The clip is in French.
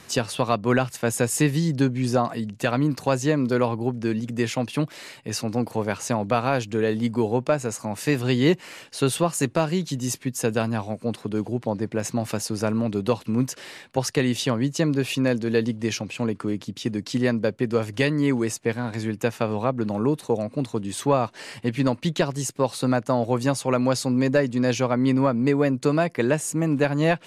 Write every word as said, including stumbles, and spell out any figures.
Hier soir à Bollaert face à Séville, deux buts à un. Ils terminent troisième de leur groupe de Ligue des Champions et sont donc reversés en barrage de la Ligue Europa. Ça sera en février. Ce soir, c'est Paris qui dispute sa dernière rencontre de groupe en déplacement face aux Allemands de Dortmund. Pour se qualifier en huitième de finale de la Ligue des Champions, les coéquipiers de Kylian Mbappé doivent gagner ou espérer un résultat favorable dans l'autre rencontre du soir. Et puis dans Picardie Sport, ce matin, on revient sur la moisson de médailles du nageur amiénois Mewen Tomac la semaine dernière.